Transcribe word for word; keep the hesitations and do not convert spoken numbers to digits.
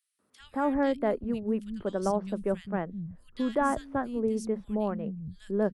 Tell her that you weep for the loss of your friend, who died suddenly this morning. Look,